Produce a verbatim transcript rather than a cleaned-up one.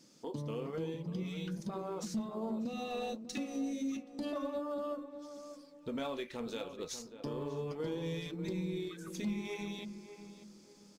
Do, re, mi, fa, sol, la, ti, fa. The melody comes out of this. Do, re, mi, fi.